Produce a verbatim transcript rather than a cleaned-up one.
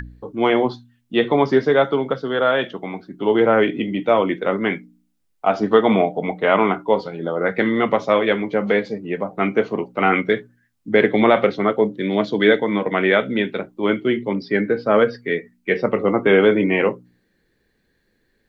nuevos, y es como si ese gasto nunca se hubiera hecho, como si tú lo hubieras invitado literalmente. Así fue como, como quedaron las cosas, y la verdad es que a mí me ha pasado ya muchas veces y es bastante frustrante ver cómo la persona continúa su vida con normalidad mientras tú en tu inconsciente sabes que, que esa persona te debe dinero